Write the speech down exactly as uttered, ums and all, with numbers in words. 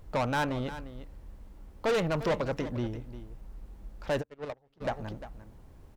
ก่อนหน้านี้ก็ยังทำตัวปกติดีใครจะไปรู้หรอกว่าเขาคิดแบบนั้น